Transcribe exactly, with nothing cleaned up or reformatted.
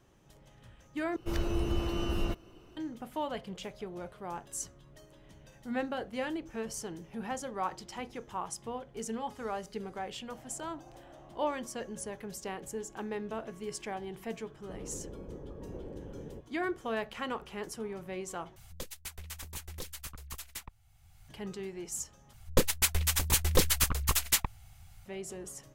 Your before they can check your work rights. Remember, the only person who has a right to take your passport is an authorised immigration officer, or in certain circumstances, a member of the Australian Federal Police. Your employer cannot cancel your visa. Can do this. Visas.